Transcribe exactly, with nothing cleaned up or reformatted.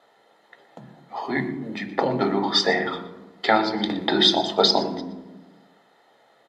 Rue du Pont de l'Ourcère, quinze mille deux cent soixante-dix